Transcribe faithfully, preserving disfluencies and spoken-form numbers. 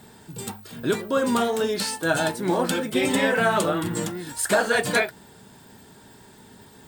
Любой малыш стать может генералом, сказать как